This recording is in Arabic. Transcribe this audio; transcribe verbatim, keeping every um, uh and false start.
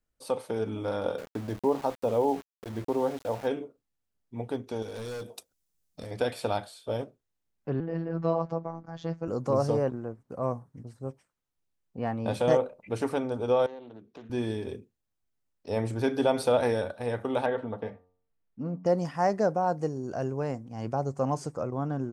بتأثر في ال- في الديكور، حتى لو الديكور وحش او حلو ممكن ت... هي يعني تعكس العكس، فاهم؟ ال- الإضاءة طبعا، أنا شايف الإضاءة هي بالظبط. اللي اه بالظبط. يعني عشان تا... أنا بشوف ان الاضاءه هي اللي بتدي، يعني مش بتدي لمسه، لا هي هي كل حاجه في المكان. مم، تاني حاجة بعد الألوان، يعني بعد تناسق ألوان